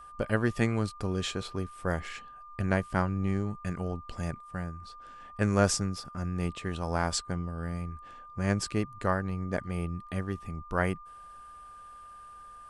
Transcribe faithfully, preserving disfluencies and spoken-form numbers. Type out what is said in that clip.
But everything was deliciously fresh, and I found new and old plant friends, and lessons on nature's Alaska moraine, landscape gardening that made everything bright